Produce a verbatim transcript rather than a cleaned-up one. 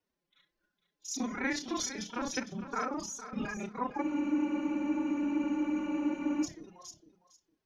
Sus restos están sepultados en la necrópolis de Moscú.